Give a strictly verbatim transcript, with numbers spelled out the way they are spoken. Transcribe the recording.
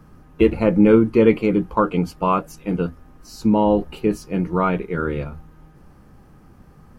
It had no dedicated parking spots and a small kiss and ride area.